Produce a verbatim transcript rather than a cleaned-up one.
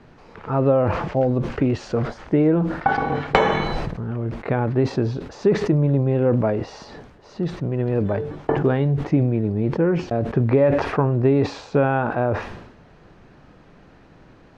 other old piece of steel. I will cut. This is sixty millimeter by sixty millimeter by twenty millimeters. Uh, to get from this uh,